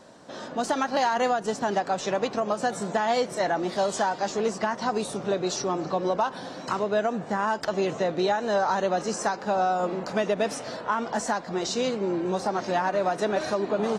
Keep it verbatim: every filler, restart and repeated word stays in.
მოსამართლე არევაძესთან დაკავშირებით, რომელსაც დაეწერა მიხეილ სააკაშვილის გათავისუფლების შუამდგომლობა, ამბობენ, რომ დააკვირდებიან არევაძის საქმედებებს ამ საქმეში. მოსამართლე არევაძე ერთხელ უკვე